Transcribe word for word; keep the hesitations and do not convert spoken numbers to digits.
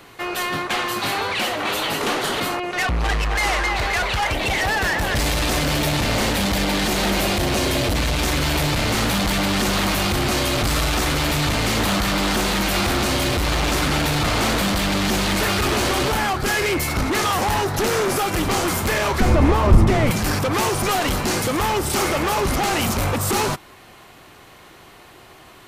The most money, the most, the most honey. It's so